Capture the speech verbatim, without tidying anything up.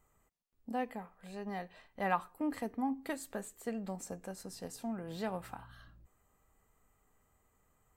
D'accord, génial. Et alors concrètement, que se passe-t-il dans cette association, le Gyrophare?